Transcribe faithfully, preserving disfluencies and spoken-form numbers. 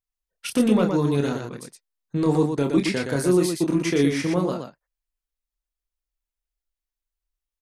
что не могло не радовать. Но вот добыча оказалась удручающе мала.